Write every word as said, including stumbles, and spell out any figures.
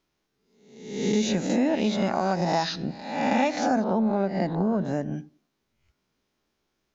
De sjauffeur is in alle gedachten. Recht foar it ûngelok net goed wurden.